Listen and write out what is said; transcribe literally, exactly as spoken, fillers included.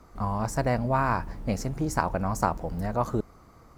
อ๋อแสดงว่าอย่างเช่นพี่สาวกับน้องสาวผมเนี่ยก็คือ